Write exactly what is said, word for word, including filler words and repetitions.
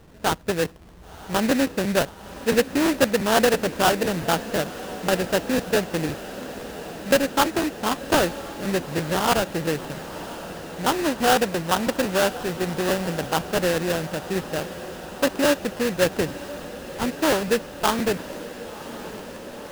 to activist Mandanu Sundar was accused of the murder of a driver and doctor by the Chhattisgarh police. There is something sarcasm in this bizarre accusation. None has heard of the wonderful work he has been doing in the Bastar area in Chhattisgarh for years to prove records, and so this sounded